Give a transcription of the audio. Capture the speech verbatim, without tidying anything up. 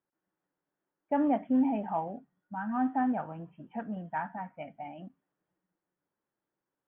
今日天氣好，馬鞍山游泳池出面打晒蛇餅